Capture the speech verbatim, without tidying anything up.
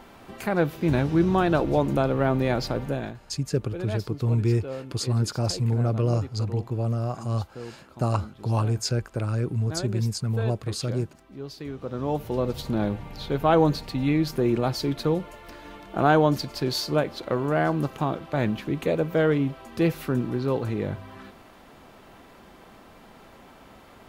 kind of, you know, we might not want that around the outside there. Protože potom by poslanecká sněmovna byla zablokovaná a ta koalice, která je u moci, by nic nemohla prosadit. You'll see we've got an awful lot of snow. So if I wanted to use the lasso tool and I wanted to select around the park bench, we get a very different result here.